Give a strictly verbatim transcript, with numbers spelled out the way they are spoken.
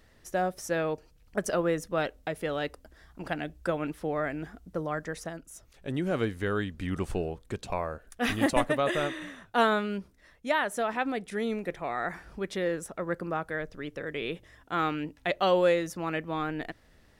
stuff. So that's always what I feel like I'm kind of going for in the larger sense. And you have a very beautiful guitar. Can you talk about that? um, yeah, so I have my dream guitar, which is a Rickenbacker three thirty. Um, I always wanted one.